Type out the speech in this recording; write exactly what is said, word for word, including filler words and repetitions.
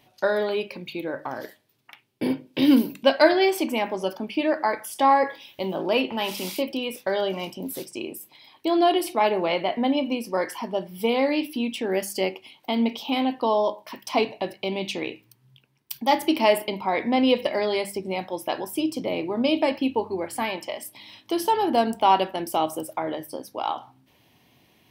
Early computer art. The earliest examples of computer art start in the late nineteen fifties, early nineteen sixties. You'll notice right away that many of these works have a very futuristic and mechanical type of imagery. That's because, in part, many of the earliest examples that we'll see today were made by people who were scientists, though some of them thought of themselves as artists as well.